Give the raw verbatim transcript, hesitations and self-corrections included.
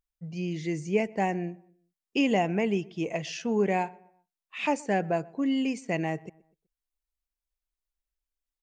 دي جزية إلى ملك أشور حسب كل سنة.